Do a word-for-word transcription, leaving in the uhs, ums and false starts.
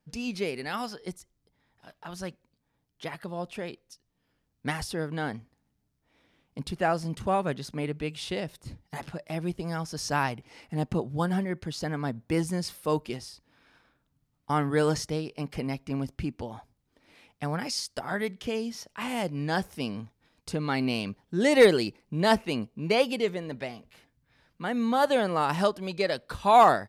D J'd, and I was it's I was like jack of all trades, master of none. In two thousand twelve, I just made a big shift. And I put everything else aside, and I put one hundred percent of my business focus on real estate and connecting with people. And when I started Case, I had nothing to my name, literally nothing, negative in the bank. My mother-in-law helped me get a car